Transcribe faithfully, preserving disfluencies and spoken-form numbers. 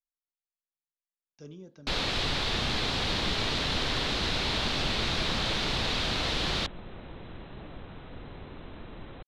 Tenia també...